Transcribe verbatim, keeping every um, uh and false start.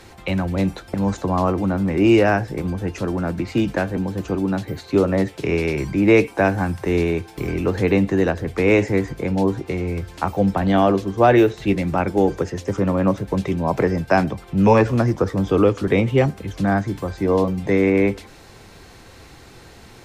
en aumento. Hemos tomado algunas medidas, hemos hecho algunas visitas, hemos hecho algunas gestiones eh, directas ante eh, los gerentes de las E P S, hemos eh, acompañado a los usuarios. Sin embargo, pues este fenómeno se continúa presentando. No es una situación solo de Florencia, es una situación de